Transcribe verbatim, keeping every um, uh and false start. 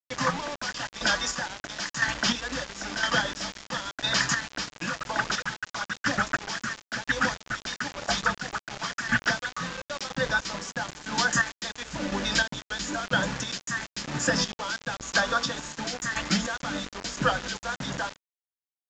Say she want to style your chest too. Me a buy two sprawl, look at it.